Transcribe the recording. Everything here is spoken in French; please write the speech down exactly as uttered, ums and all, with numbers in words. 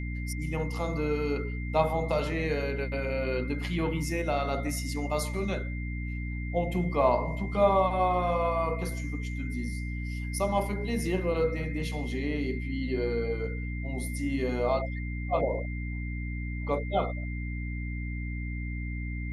s'il est en train de d'avantager, euh, le- de prioriser la, la décision rationnelle. En tout cas, en tout cas, qu'est-ce que tu veux que je te dise? Ça m'a fait plaisir euh, d'é- d'échanger et puis euh, on se dit euh, à très vite alors, comme ça.